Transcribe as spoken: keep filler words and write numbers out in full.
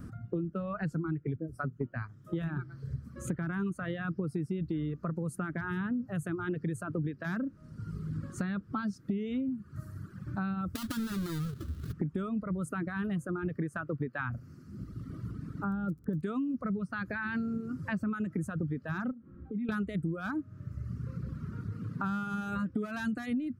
untuk S M A Negeri satu Blitar. Ya, sekarang saya posisi di perpustakaan S M A Negeri satu Blitar. Saya pas di uh, papan nama gedung perpustakaan S M A Negeri satu Blitar. Uh, gedung perpustakaan S M A Negeri satu Blitar ini lantai dua. Uh, dua lantai ini